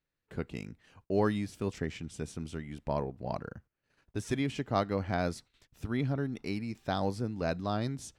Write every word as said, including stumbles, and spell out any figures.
cooking or use filtration systems or use bottled water. The city of Chicago has three hundred eighty thousand lead lines